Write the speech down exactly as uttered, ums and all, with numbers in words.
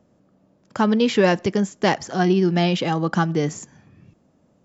companies should have taken steps early to manage and overcome this